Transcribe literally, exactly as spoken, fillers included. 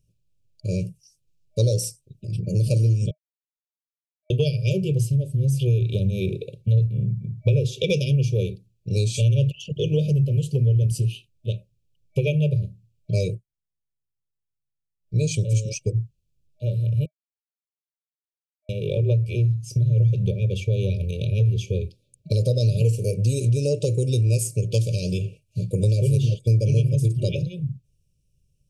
آه، خلاص نخلي الموضوع عادي، بس هنا في مصر يعني ن- بلاش، ابعد عنه شويه. ماشي. يعني ما تروحش تقول لواحد انت مسلم ولا مسيحي، لا، تجنبها. ايوه. ماشي مفيش مشكلة. آه، يقول لك ايه اسمها، روح الدعابه شويه، يعني عاليه شويه. انا طبعا عارف ده، دي دي نقطة كل الناس متفقة عليها، كلنا كل عارفين الناس ان الدين ده كل موت الناس خفيف طبعا. بتتكلم